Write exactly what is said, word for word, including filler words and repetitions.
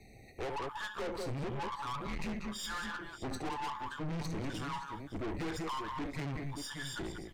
What's going on? What's going on?